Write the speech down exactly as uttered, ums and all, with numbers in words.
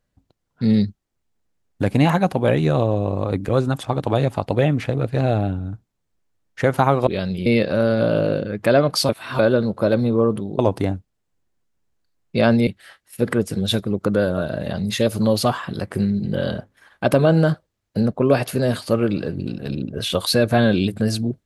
امم. لكن هي حاجة طبيعية، الجواز نفسه حاجة طبيعية، فطبيعي مش هيبقى فيها، مش هيبقى فيها حاجة يعني آه كلامك صح فعلا، وكلامي برضو غلط يعني. يعني فكرة المشاكل وكده، يعني شايف ان هو صح، لكن آه اتمنى ان كل واحد فينا يختار ال ال ال- الشخصية فعلا اللي تناسبه.